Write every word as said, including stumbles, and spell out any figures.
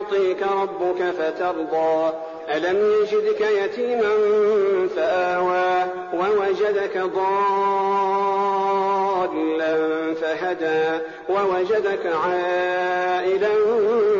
يعطيك ربك فترضى ألم يجدك يتيما فآوى ووجدك ضالا فهدى ووجدك عائلا